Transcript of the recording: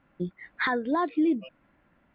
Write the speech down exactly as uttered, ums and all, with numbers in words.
has largely